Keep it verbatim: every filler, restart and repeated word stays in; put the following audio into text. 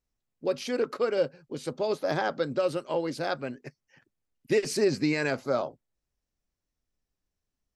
What shoulda, coulda, was supposed to happen doesn't always happen. This is the N F L.